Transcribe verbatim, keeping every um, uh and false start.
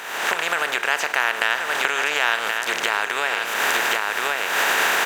พรุ่งนี้มันวันหยุดราชการนะมันหยุดหรือยังหยุดยาวด้วยหยุดยาวด้วย